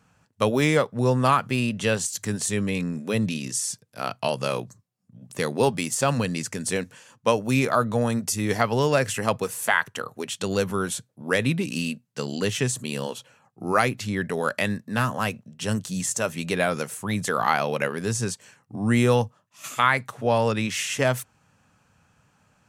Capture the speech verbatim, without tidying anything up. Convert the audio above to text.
But we will not be just consuming Wendy's, uh, although there will be some Wendy's consumed. But we are going to have a little extra help with Factor, which delivers ready-to-eat, delicious meals right to your door, and not like junky stuff you get out of the freezer aisle, whatever. This is real, high-quality, chef